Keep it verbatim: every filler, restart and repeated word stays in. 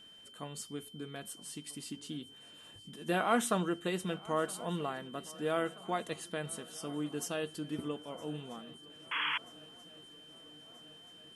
It comes with the METS sixty C T. There are some replacement parts online, but they are quite expensive, so we decided to develop our own one.